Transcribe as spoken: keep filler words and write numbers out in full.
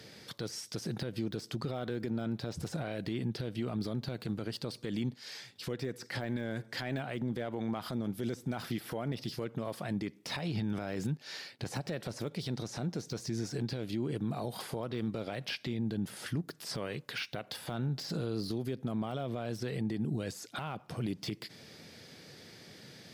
Das, das Interview, das du gerade genannt hast, das A R D-Interview am Sonntag im Bericht aus Berlin. Ich wollte jetzt keine, keine Eigenwerbung machen und will es nach wie vor nicht. Ich wollte nur auf ein Detail hinweisen. Das hatte etwas wirklich Interessantes, dass dieses Interview eben auch vor dem bereitstehenden Flugzeug stattfand. So wird normalerweise in den U S A Politik